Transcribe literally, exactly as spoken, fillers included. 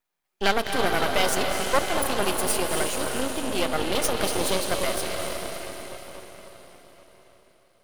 La lectura de la tesi porta a la finalització de l'ajut l'últim dia del mes en què es llegeix la tesi.